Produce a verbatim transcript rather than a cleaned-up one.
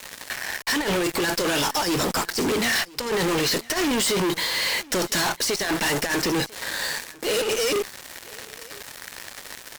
hänellä oli kyllä todella aivan kaksi minää. Toinen oli se täysin tota, sisäänpäin kääntynyt